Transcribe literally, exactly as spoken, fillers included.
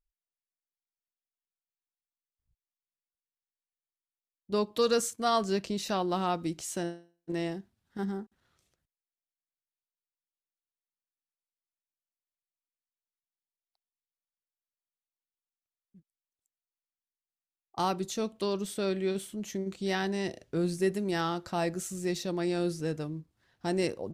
Doktorasını alacak inşallah abi iki seneye. Hı hı. Abi çok doğru söylüyorsun çünkü yani özledim ya, kaygısız yaşamayı özledim. Hani